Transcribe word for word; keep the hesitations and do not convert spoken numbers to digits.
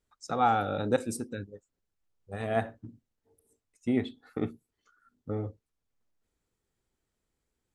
سبع اهداف لست اهداف. آه كتير. آه.